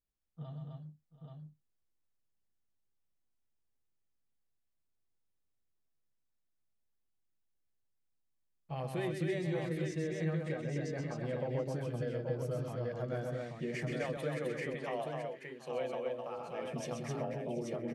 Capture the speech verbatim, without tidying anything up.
嗯嗯嗯啊，所以即便就是一些非常卷的一些行业，包括咨询类的公司行业，他们也是比较遵守这一套所谓劳动法来去强制保护员